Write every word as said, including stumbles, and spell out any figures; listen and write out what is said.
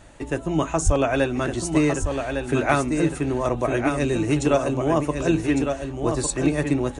ثم حصل على الماجستير في العام ألف وأربعمائة للهجرة الموافق ألف وتسعمائة